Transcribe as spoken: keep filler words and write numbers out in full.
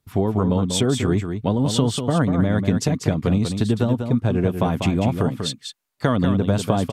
for remote surgery, while also spurring American tech companies to develop competitive five G offerings. Currently, the best five